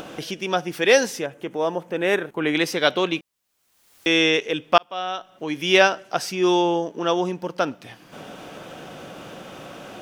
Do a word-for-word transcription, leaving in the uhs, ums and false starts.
legítimas diferencias que podamos tener con la Iglesia Católica. Eh, el Papa hoy día ha sido una voz importante.